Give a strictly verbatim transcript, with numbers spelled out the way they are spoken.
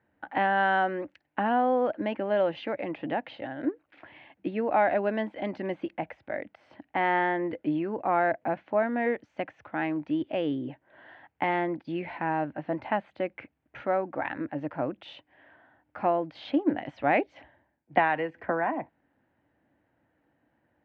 Um, I'll make a little short introduction. You are a women's intimacy expert, and you are a former sex crime D A, and you have a fantastic program as a coach called Shameless, right? That is correct.